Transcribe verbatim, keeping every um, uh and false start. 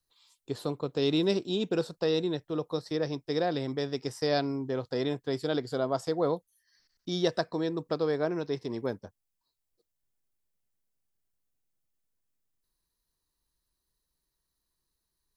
que son con tallarines, y, pero esos tallarines tú los consideras integrales en vez de que sean de los tallarines tradicionales, que son a base de huevo, y ya estás comiendo un plato vegano y no te diste ni cuenta.